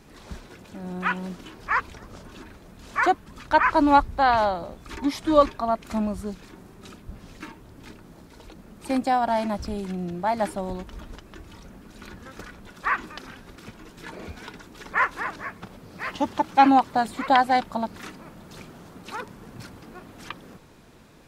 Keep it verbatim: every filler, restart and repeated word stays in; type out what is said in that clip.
Чөп каткан убакта күчтүү болуп калат кымызы. Сентябрь айына чейин байласа болот. Чөп каткан убакта сүтү азайып калат.